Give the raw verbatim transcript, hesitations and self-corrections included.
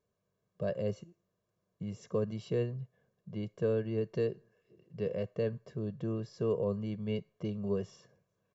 but as his condition deteriorated the attempt to do so only made thing worse